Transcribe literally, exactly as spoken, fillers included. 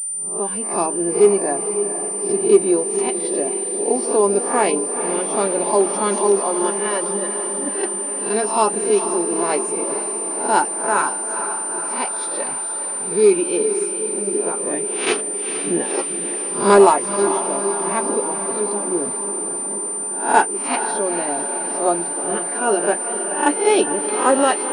bicarb with the vinegar to give you texture. Also on the crane, and I'm trying to hold, try and hold it on my hand, and that's hard to see because all the lights here. But that texture really is. Let me do it that way. No, my lights switched off. I have to put my fingers on them. That texture on there is wonderful, and that colour. But I think I'd like to